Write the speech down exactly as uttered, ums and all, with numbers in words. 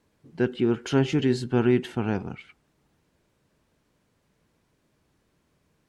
that your treasure is buried forever.